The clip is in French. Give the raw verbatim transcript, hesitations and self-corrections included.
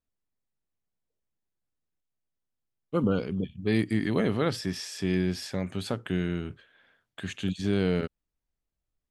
Ouais, bah, bah, bah, et- et ouais, voilà, c'est, c'est, c'est un peu ça que, que je te disais.